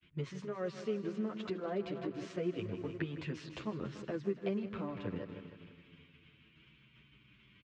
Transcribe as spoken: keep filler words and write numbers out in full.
Missus Norris seemed as much delighted with the saving it would be to Sir Thomas as with any part of it.